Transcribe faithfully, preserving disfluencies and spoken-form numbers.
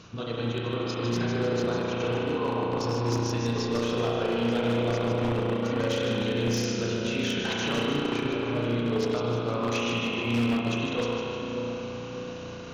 No nie będzie dobrego skorzystania z korzystania w przyszłym roku. Proces inwestycyjny to zawsze lata i zanim u nas nastąpią wątpliwości, więc za dzisiejszych ciągów musimy doprowadzić do stanu zdolności i normalności.